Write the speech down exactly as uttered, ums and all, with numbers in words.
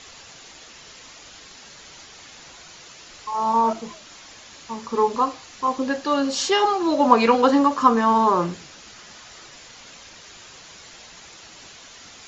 아, 그- 아, 그런가? 아, 근데 또 시험 보고 막 이런 거 생각하면